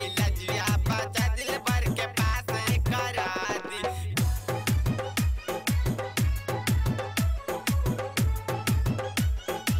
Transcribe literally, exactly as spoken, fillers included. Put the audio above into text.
लजिया बजा दिल भर के पास करा दी।